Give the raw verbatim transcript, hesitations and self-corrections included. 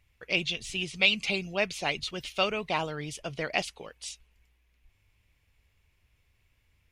agencies maintain websites with photo galleries of their escorts.